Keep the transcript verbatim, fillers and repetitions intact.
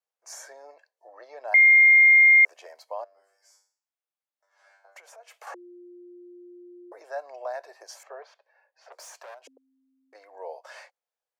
soon reunited with the James Bond movies. After such pr- he then landed his first substantial role.